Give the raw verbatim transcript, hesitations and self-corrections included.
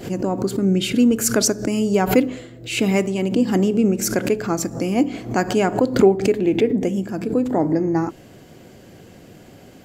है तो आप उसमें मिश्री मिक्स कर सकते हैं या फिर शहद यानी कि हनी भी मिक्स करके खा सकते हैं, ताकि आपको थ्रोट के रिलेटेड दही खा के कोई प्रॉब्लम ना